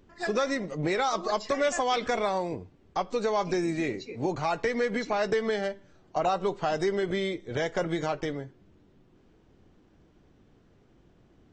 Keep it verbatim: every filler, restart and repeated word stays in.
सुधा जी मेरा अब, अब तो मैं सवाल कर रहा हूं, अब तो जवाब दे दीजिए। वो घाटे में भी फायदे में है और आप लोग फायदे में भी रहकर भी घाटे में।